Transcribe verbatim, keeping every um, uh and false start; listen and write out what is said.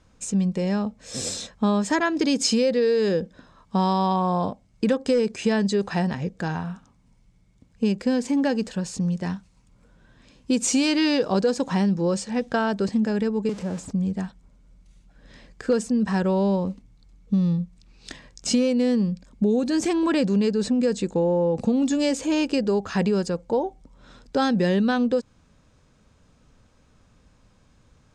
말씀인데요. 어, 사람들이 지혜를 어, 이렇게 귀한 줄 과연 알까? 예, 그 생각이 들었습니다. 이 지혜를 얻어서 과연 무엇을 할까도 생각을 해보게 되었습니다. 그것은 바로 음, 지혜는 모든 생물의 눈에도 숨겨지고 공중의 새에게도 가리워졌고 또한 멸망도